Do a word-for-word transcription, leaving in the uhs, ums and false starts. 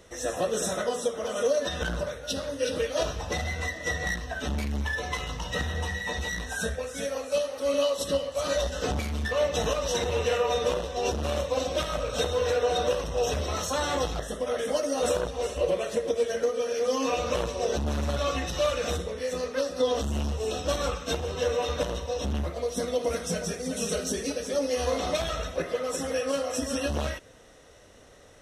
San Juan de Zaragoza por Emanuel, por el Chavo y el Pelón. Se volvieron locos los compadres. Se volvieron locos los compadres. Se volvieron locos. Se pasaron. Se ponen mi guarda. Toda la gente de la nueva de León. La victoria. Se volvieron locos. Se volvieron locos. Mandamos un saludo para el Salcerín, sus Salcerín de Claudia. Hoy con la sangre nueva, sí señor.